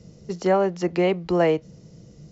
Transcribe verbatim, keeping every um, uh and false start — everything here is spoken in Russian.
сделать the gabe блейд